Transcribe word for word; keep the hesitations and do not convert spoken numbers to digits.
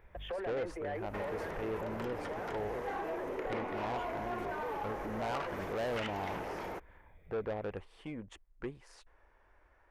Solamente ahí participated in this before anything else. Open mouth and glaring eyes. They dotted a huge beast.